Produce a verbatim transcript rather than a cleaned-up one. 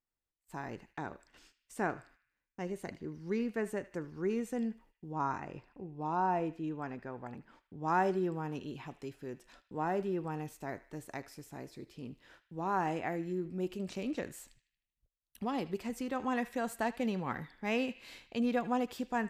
side out. So, like I said, you revisit the reason why. Why do you want to go running? Why do you want to eat healthy foods? Why do you want to start this exercise routine? Why are you making changes? Why? Because you don't want to feel stuck anymore, right? And you don't want to keep on